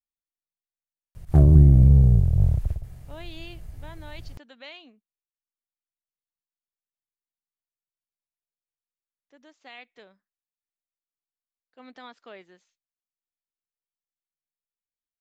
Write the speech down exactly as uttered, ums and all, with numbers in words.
Oi, boa noite, tudo bem? Tudo certo. Como estão as coisas?